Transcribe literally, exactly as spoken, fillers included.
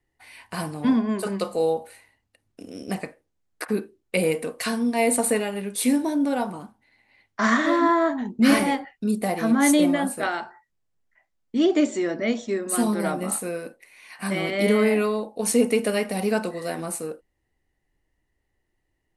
あの、うんうんちょっうん。とこう、なんか、く、えっと、考えさせられるヒューマンドラマああ、を、はい、ね、見たたりしてまになます。んか、いいですよね、ヒューマンそうなんでドラマ。す。あの、いろいねろ教えていただいてありがとうございます。